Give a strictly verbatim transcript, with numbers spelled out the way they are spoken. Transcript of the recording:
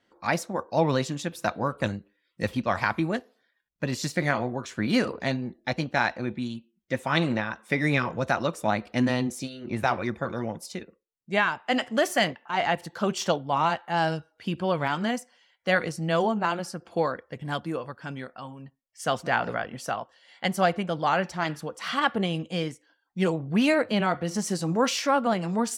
I support all relationships that work and that people are happy with, but it's just figuring out what works for you. And I think that it would be defining that, figuring out what that looks like, and then seeing, is that what your partner wants too? Yeah. And listen, I, I've coached a lot of people around this. There is no amount of support that can help you overcome your own self-doubt about yourself. And so I think a lot of times what's happening is, you know, we're in our businesses and we're struggling and we're